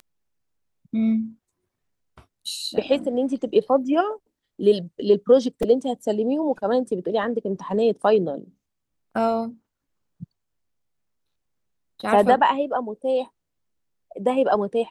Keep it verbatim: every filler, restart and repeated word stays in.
مم. مش بحيث ان انت تبقي فاضيه لل... للبروجكت اللي انت هتسلميهم، وكمان انت بتقولي عندك امتحانات فاينل، اه مش عارفة. فده بقى هيبقى متاح ده هيبقى متاح